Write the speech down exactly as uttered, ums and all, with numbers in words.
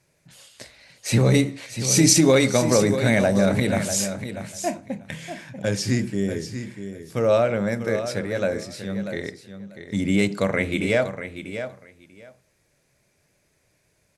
Si voy, Si sí, voy, sí voy y sí, compro sí Bitcoin voy en y el año compro Bitcoin en el año dos mil once. dos mil once. Así que Así que probablemente sería la probablemente sería decisión la que decisión que iría y iría y corregiría corregiría.